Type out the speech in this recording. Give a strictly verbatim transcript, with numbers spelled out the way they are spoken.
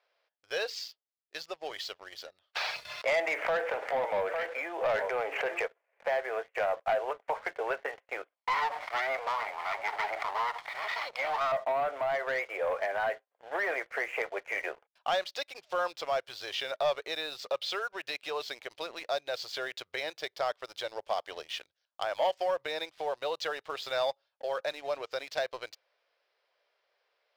This is the voice of reason. Andy, first and foremost, you are doing such a fabulous job. I look forward to listening to you every morning when I get ready for work. You are on my radio, and I really appreciate what you do. I am sticking firm to my position of it is absurd, ridiculous, and completely unnecessary to ban TikTok for the general population. I am all for banning for military personnel or anyone with any type of...